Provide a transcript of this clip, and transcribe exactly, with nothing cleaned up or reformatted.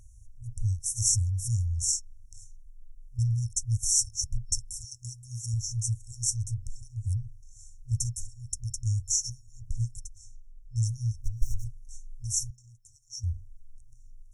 repeats the same things. When met with such particular accusations of insult and pardon, the deterrent which may extremely pricked is open on some occasion.